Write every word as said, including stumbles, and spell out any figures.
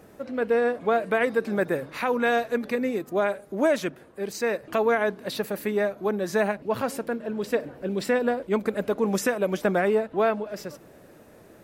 المدى وبعيدة المدى حول إمكانية وواجب إرساء قواعد الشفافية والنزاهة، وخاصة المساءلة. المساءلة يمكن أن تكون مساءلة مجتمعية ومؤسسة.